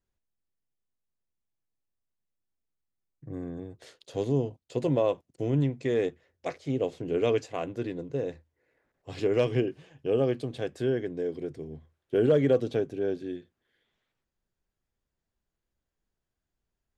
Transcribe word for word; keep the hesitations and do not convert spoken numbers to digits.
음, 저도 저도 막 부모님께 딱히 일 없으면 연락을 잘 안 드리는데 아, 연락을 연락을 좀 잘 드려야겠네요. 그래도 연락이라도 잘 드려야지.